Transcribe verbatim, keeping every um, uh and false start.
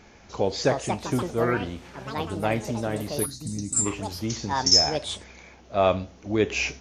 called Section two thirty of the nineteen ninety-six Communications Decency Act, um, which